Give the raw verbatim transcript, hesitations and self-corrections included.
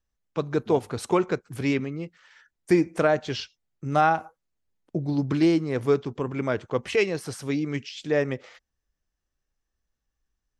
подготовка, сколько времени ты тратишь на углубление в эту проблематику, общение со своими учителями.